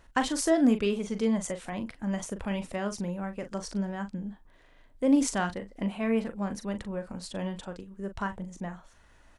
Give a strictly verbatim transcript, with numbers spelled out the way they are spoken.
"I shall certainly be here to dinner," said Frank, "unless the pony fails me or I get lost on the mountain." Then he started, and Harriet at once went to work on Stone and Toddy with a pipe in his mouth.